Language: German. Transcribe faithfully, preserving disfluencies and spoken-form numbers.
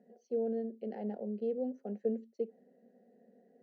Nationen in einer Umgebung von fünfzig